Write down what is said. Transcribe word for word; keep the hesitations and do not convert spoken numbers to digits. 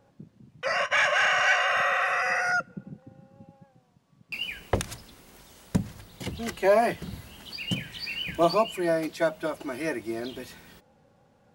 Okay. Well, hopefully I ain't chopped off my head again, but